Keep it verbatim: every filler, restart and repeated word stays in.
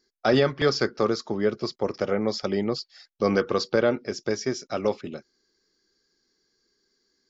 Hay amplios sectores cubiertos por terrenos salinos donde prosperan especies halófilas.